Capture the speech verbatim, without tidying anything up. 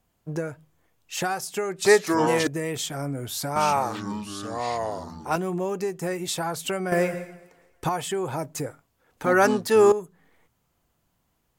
the Shastro-chit Nirdeshanusar Anumodite Shastrame Pashu Hatya Parantu